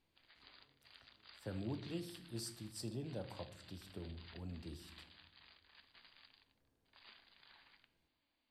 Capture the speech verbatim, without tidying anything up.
Vermutlich ist die Zylinderkopfdichtung undicht.